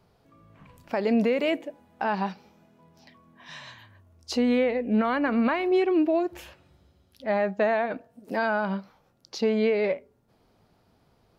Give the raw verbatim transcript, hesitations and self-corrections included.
Faleminderit uh, që je nana më e mirë në botë, edhe uh, që je